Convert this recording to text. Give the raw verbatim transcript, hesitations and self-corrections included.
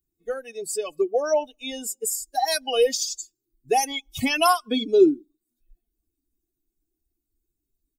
girded himself. The world is established that it cannot be moved.